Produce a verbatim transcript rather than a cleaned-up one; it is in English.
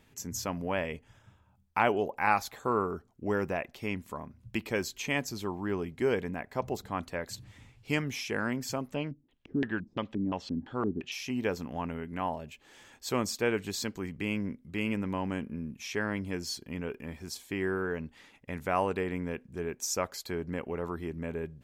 in some way, I will ask her where that came from, because chances are really good in that couples context, him sharing something triggered something else in her that she doesn't want to acknowledge. So instead of just simply being being in the moment and sharing his you know his fear and and validating that that it sucks to admit whatever he admitted,